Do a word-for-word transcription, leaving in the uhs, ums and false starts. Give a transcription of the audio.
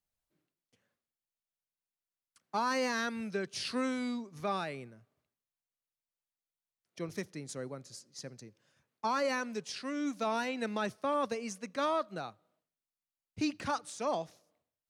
I am the true vine. John fifteen, sorry, one to seventeen. I am the true vine, and my Father is the gardener. He cuts off